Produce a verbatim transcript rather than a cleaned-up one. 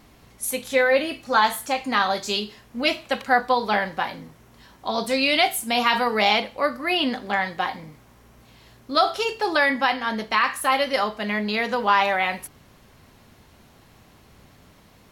Security plus technology with the purple Learn button. Older units may have a red or green Learn button. Locate the Learn button on the back side of the opener near the wire end.